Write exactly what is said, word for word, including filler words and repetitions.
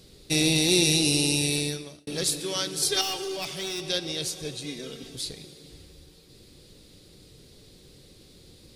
لست أنساه وحيدا يستجير الحسين.